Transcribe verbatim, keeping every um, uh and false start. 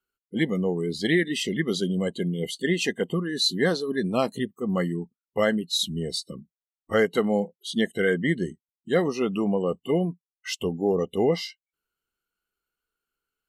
либо новое зрелище, либо занимательная встреча, которые связывали накрепко мою память с местом. Поэтому с некоторой обидой я уже думал о том, что город Ош